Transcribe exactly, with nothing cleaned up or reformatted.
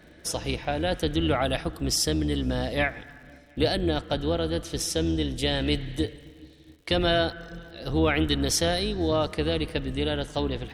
صحيحة لا تدل على حكم السمن المائع، لأنها قد وردت في السمن الجامد كما هو عند النسائي، وكذلك بدلالة قوله في الحديث